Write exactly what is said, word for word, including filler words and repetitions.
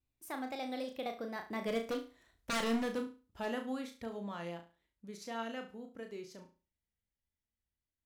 സമതലങ്ങളിൽ കിടക്കുന്ന നഗരത്തിൽ പരന്നതും ഫലഭൂയിഷ്ഠവുമായ വിശാല ഭൂപ്രദേശം